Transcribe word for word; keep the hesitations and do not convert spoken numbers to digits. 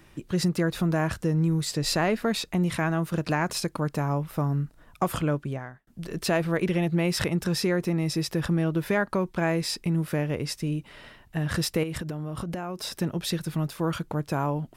Die presenteert vandaag de nieuwste cijfers en die gaan over het laatste kwartaal van afgelopen jaar. Het cijfer waar iedereen het meest geïnteresseerd in is, is de gemiddelde verkoopprijs. In hoeverre is die uh, gestegen dan wel gedaald ten opzichte van het vorige kwartaal?